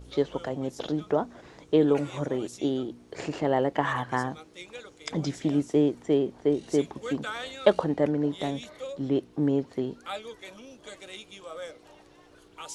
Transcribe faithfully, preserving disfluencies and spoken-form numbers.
Jesu kanyetritwa e leng hore e hlihlella le ka hara difili tse tse tse tse putsing e contaminating le metse